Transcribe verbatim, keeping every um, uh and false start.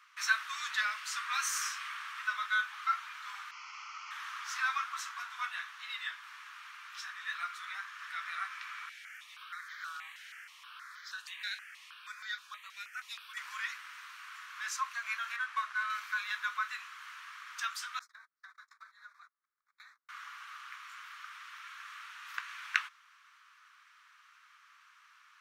Sabtu jam sebelas kita bakal buka untuk siraman persepatuannya. Ini dia, bisa dilihat langsung ya di kamera. Ini bakal kita sajikan menu yang mantap-mantap, yang gurih-gurih. Besok yang enon-enon bakal kalian dapatin jam sebelas ya. Cepat-cepatnya dapat.